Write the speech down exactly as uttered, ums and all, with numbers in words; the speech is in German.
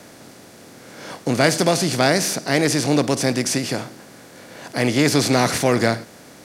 Und weißt du, was ich weiß? Eines ist hundertprozentig sicher. Ein Jesus-Nachfolger